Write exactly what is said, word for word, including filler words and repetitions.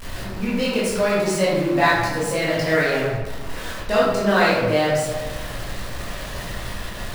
You think it's going to send you back to the sanitarium. Don't deny it, Debs.